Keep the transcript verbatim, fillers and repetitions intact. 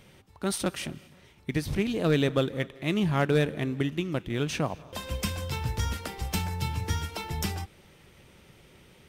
Construction. It is freely available at any hardware and building material shop.